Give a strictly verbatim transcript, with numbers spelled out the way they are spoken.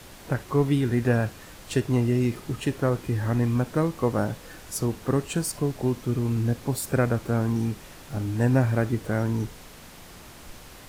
Takoví lidé, včetně jejich učitelky Hany Metelkové, jsou pro českou kulturu nepostradatelní a nenahraditelní.